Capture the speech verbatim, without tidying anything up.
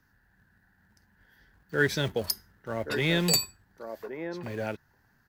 Very simple. Drop Very it in. Simple. Drop it in. It's made out of